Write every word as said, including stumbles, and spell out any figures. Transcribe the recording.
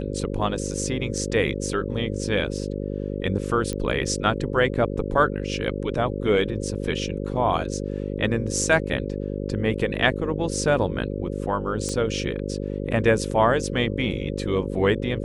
upon a seceding state certainly exist. In the first place, not to break up the partnership without good and sufficient cause, and in the second, to make an equitable settlement with former associates, and as far as may be, to avoid the